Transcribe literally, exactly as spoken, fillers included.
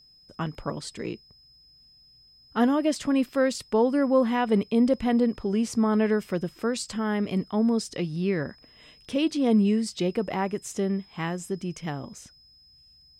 on Pearl Street. On August twenty-first, Boulder will have an independent police monitor for the first time in almost a year. K G N U's Jacob Agatston has the details.